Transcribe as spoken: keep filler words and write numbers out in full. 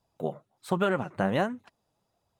소변을 봤다면